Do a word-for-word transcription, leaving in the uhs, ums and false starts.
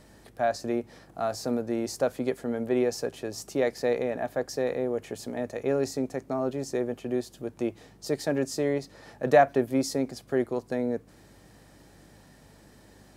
capacity. Uh, some of the stuff you get from NVIDIA, such as T X A A and F X A A, which are some anti-aliasing technologies they've introduced with the six hundred series. Adaptive V-Sync is a pretty cool thing.